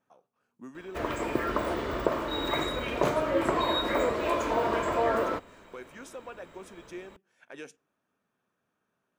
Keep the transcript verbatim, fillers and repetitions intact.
We really like but if you're somebody that goes to the gym and just